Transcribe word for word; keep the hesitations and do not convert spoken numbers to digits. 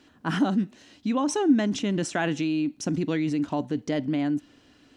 Um, you also mentioned a strategy some people are using called the dead man's